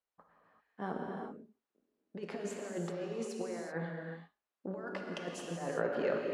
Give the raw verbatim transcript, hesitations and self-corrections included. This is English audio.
Um, because there are days where work gets the better of you.